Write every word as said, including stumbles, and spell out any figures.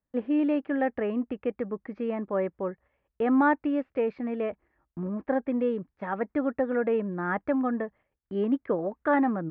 ഡൽഹിയിലേക്കുള്ള train ticket book ചെയ്യാൻ പോയപ്പോൾ M R T S സ്റ്റേഷനിലെ മൂത്രത്തിന്റെയും ചവറ്റുകുട്ടകളുടെയും നാറ്റം കൊണ്ട് എനിക്ക് ഓക്കാനം വന്നു.